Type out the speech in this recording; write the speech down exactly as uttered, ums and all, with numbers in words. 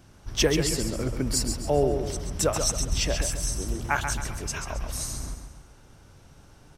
Jason opened some old, dusty chests in the attic of his house.